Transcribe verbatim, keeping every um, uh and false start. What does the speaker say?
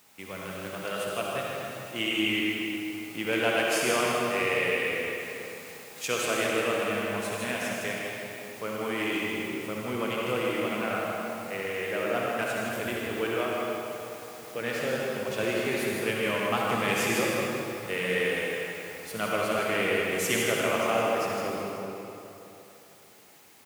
Y bueno, le mandará su parte. Y, y ver la reacción, eh, yo saliendo también me emocioné, así que fue muy, fue muy bonito y bueno, nada, eh, la verdad me hace muy feliz que vuelva con eso. Como ya dije, es un premio más que merecido. Eh, es una persona que siempre ha trabajado, que siempre